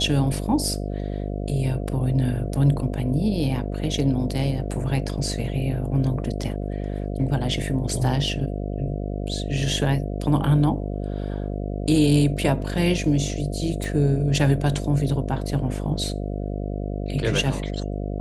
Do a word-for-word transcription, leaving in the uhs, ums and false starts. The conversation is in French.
en France et pour une, pour une compagnie. Et après, j'ai demandé à pouvoir être transférée en Angleterre. Donc voilà, j'ai fait mon stage. Je suis pendant un an. Et puis après, je me suis dit que j'avais pas trop envie de repartir en France. Et okay, que j'avais